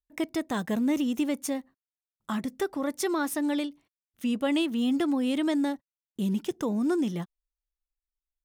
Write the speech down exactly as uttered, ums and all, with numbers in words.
Market തകർന്ന രീതി വെച്ച് അടുത്ത കുറച്ച് മാസങ്ങളിൽ വിപണി വീണ്ടും ഉയരുമെന്ന് എനിക്ക് തോന്നുന്നില്ല.